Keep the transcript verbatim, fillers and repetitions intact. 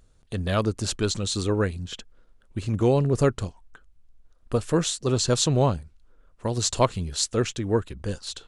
And now that this business is arranged, we can go on with our talk. But first let us have some wine, for all this talking is thirsty work at best.